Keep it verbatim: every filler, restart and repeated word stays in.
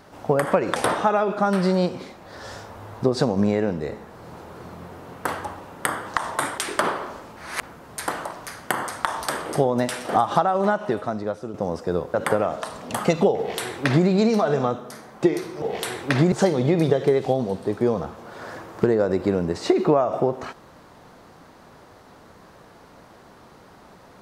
こうやっぱり払う感じにどうしても見えるんで、こうね、あ、払うなっていう感じがすると思うんですけど、だったら結構ギリギリまで待ってギリ最後指だけでこう持っていくようなプレーができるんで、シェイクはこう